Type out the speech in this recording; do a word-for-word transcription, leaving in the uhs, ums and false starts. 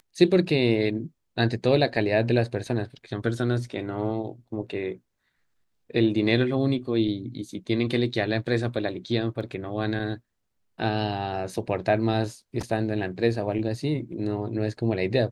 Sí, porque ante todo la calidad de las personas, porque son personas que no, como que el dinero es lo único y, y si tienen que liquidar la empresa, pues la liquidan porque no van a, a soportar más estando en la empresa o algo así, no, no es como la idea.